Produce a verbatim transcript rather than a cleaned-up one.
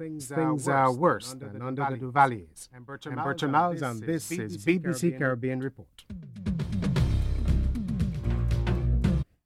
things are worse than under the Duvaliers. I'm Bertrand Miles, and this is B B C Caribbean Report.